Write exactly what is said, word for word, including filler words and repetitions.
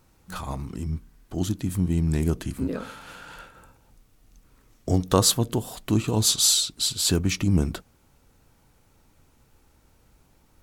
kam, im Positiven wie im Negativen. Ja. Und das war doch durchaus sehr bestimmend.